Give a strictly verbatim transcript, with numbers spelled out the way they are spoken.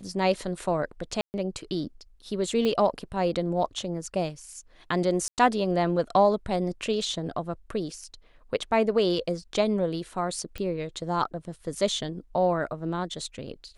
his knife and fork, pretending to eat. He was really occupied in watching his guests, and in studying them with all the penetration of a priest, which, by the way, is generally far superior to that of a physician or of a magistrate.